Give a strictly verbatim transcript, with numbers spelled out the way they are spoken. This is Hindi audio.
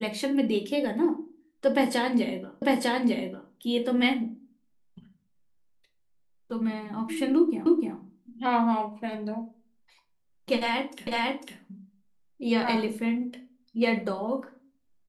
रिफ्लेक्शन में देखेगा ना तो पहचान जाएगा पहचान जाएगा कि ये तो मैं हूँ। तो मैं ऑप्शन दूं क्या दूं क्या हाँ हाँ ऑप्शन दो। कैट कैट या हाँ एलिफेंट या डॉग